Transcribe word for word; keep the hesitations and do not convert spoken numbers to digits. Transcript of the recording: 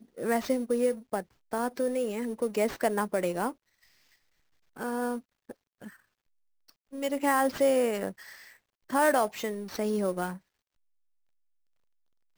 वैसे हमको ये पता तो नहीं है, हमको गेस करना पड़ेगा। आ, मेरे ख्याल से थर्ड ऑप्शन सही होगा।